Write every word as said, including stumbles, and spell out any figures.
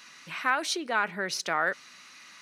how she got her start